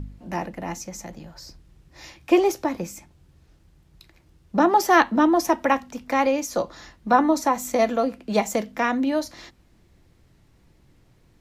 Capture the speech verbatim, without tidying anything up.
dar gracias a Dios. ¿Qué les parece? Vamos a, vamos a practicar eso, vamos a hacerlo y hacer cambios.